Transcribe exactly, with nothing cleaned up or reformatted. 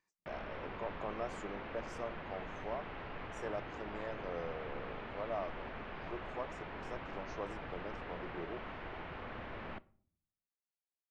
Ben, qu'on qu'on a sur une personne qu'on voit, c'est la première. Euh, voilà, donc je crois que c'est pour ça qu'ils ont choisi de te mettre dans les bureaux.